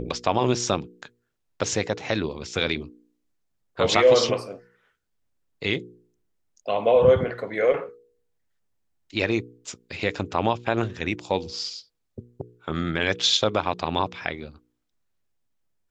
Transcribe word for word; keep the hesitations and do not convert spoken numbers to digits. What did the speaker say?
بس طعمها مش سمك. بس هي كانت حلوه بس غريبه. انا مش عارف كافيار اشرح. مثلا. ايه. طعمها قريب من الكافيار. يا ريت. هي كان طعمها فعلا غريب خالص. ما لقيتش شبه طعمها بحاجه.